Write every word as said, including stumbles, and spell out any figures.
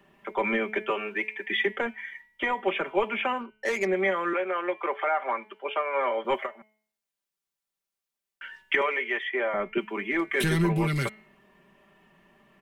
νοσοκομείου και τον δείκτη της είπε, και όπως ερχόντουσαν έγινε μια, ένα ολόκληρο φράγμα, το πώς ένα οδόφραγμα. Και όλη η ηγεσία του Υπουργείου και, και του Υπουργού